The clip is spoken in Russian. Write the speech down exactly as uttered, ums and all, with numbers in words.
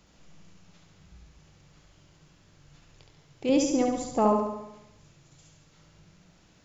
песня устал